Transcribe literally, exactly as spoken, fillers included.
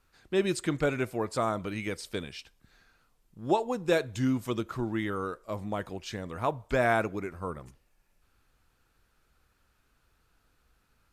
Maybe it's competitive for a time, but he gets finished. What would that do for the career of Michael Chandler? How bad would it hurt him?